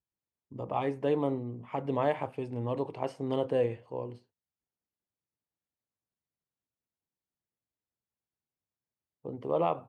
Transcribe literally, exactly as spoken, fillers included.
بابقى عايز دايمًا حد معايا يحفزني، النهارده كنت حاسس إن أنا تايه خالص. كنت بالعب